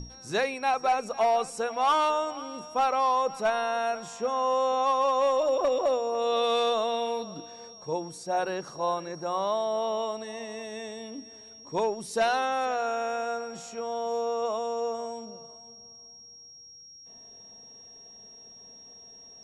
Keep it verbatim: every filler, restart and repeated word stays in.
زینب از آسمان فراتر شد، کوثر خاندان کوثر شد.